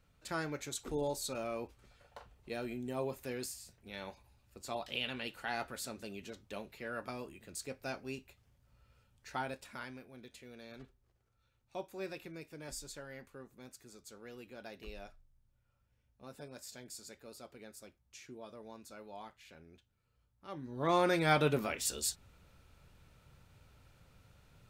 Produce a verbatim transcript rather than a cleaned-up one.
time, which is cool, so, you know, you know if there's, you know, if it's all anime crap or something you just don't care about, you can skip that week. Try to time it when to tune in. Hopefully they can make the necessary improvements, because it's a really good idea. The only thing that stinks is it goes up against, like, two other ones I watch, and I'm running out of devices.